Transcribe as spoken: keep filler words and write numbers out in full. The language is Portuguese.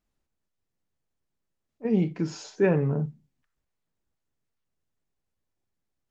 Ei, que cena.